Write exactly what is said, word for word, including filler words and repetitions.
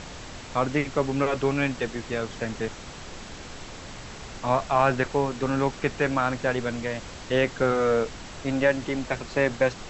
हार्दिक और बुमराह दोनों ने डेब्यू किया उस टाइम पे। और आज देखो दोनों लोग कितने महान खिलाड़ी बन गए। एक इंडियन टीम का सबसे बेस्ट